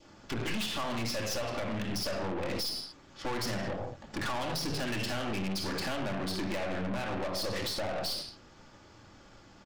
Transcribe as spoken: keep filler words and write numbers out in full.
The British colonies had self-government in several ways. For example, the colonists attended town meetings where town members could gather no matter what social status.